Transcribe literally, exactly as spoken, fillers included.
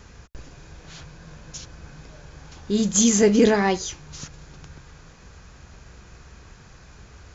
иди забирай